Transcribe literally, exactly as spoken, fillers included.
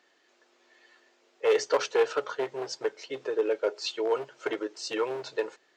Er ist auch stellvertretendes Mitglied der Delegation für die Beziehungen zu den